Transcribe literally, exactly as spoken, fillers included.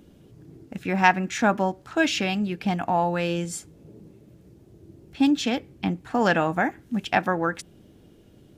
If you're having trouble pushing, you can always pinch it and pull it over, whichever works.